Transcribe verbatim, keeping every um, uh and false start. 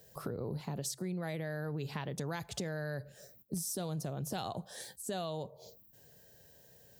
crew, had a screenwriter, we had a director, so and so and so. So